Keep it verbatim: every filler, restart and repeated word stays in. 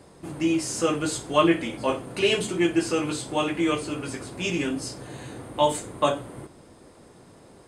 the service quality or claims to give the service quality or service experience of a